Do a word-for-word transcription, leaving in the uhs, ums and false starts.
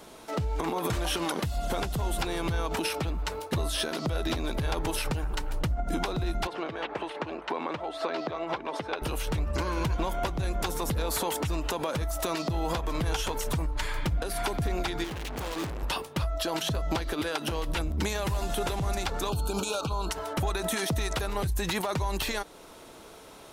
Immer wenn ich in mein Penthouse neben Airbus bin, lass ich eine Baddie in den Airbus springen. Überleg, was mir mehr Plus bringt, weil mein Hauseingang heute noch Sergio stinkt. mm. Nachbar denkt, dass das Airsoft sind, aber Extendo habe mehr Shots drin. Escorting geht die toll. Jump Shot, Michael Air Jordan. Me I run to the money, lauf den Biathlon. Vor der Tür steht der neueste G-Wagon.